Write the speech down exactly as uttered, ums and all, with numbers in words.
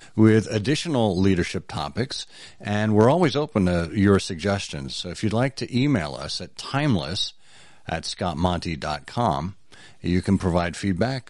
with additional leadership topics, and we're always open to your suggestions. So if you'd like to email us at timeless at scott monty dot com, you can provide feedback